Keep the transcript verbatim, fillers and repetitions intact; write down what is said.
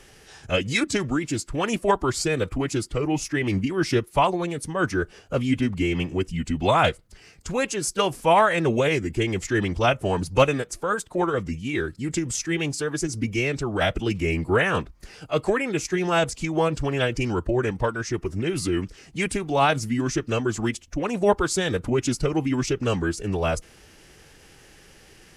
Uh, YouTube reaches twenty-four percent of Twitch's total streaming viewership following its merger of YouTube Gaming with YouTube Live. Twitch is still far and away the king of streaming platforms, but in its first quarter of the year, YouTube's streaming services began to rapidly gain ground. According to Streamlabs' Q one twenty nineteen report in partnership with Newzoo, YouTube Live's viewership numbers reached twenty-four percent of Twitch's total viewership numbers in the last